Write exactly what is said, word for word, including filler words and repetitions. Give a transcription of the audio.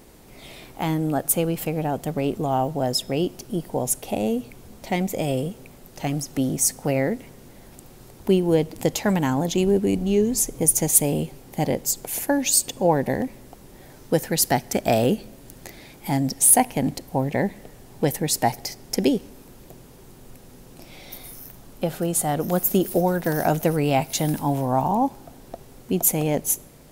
And let's say we figured out the rate law was rate equals K times A times B squared. We would, the terminology we would use is to say that it's first order with respect to A and second order with respect to B. If we said, what's the order of the reaction overall? We'd say it's